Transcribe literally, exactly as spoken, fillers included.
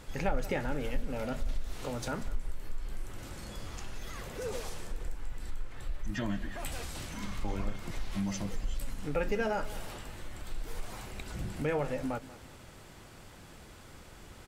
Es la hostia Nami, eh, la verdad. Como champ. Yo me pido. Vuelve con vosotros. Retirada. Voy a guardar. Vale.